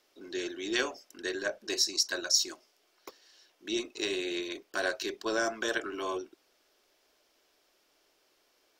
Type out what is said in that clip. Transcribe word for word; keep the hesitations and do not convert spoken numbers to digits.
del video de la desinstalación. Bien, eh, para que puedan ver lo,